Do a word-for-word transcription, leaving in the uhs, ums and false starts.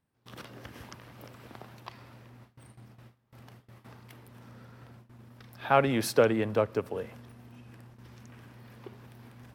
How do you study inductively?